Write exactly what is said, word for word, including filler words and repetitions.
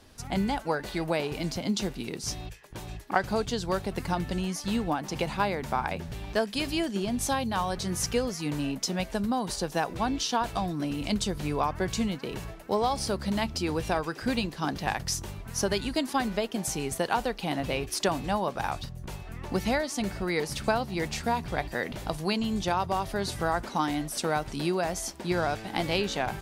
and network your way into interviews. Our coaches work at the companies you want to get hired by. They'll give you the inside knowledge and skills you need to make the most of that one-shot-only interview opportunity. We'll also connect you with our recruiting contacts so that you can find vacancies that other candidates don't know about. With Harrison Careers' twelve-year track record of winning job offers for our clients throughout the U S, Europe, and Asia,